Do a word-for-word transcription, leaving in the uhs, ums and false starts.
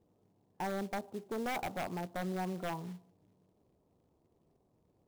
I am particular about my Tom Yam Goong.